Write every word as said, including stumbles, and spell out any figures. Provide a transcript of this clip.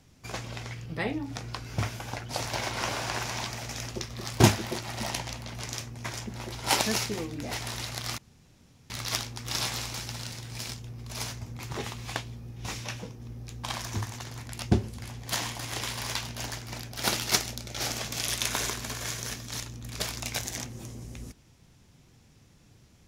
باينه. هاتي وياه.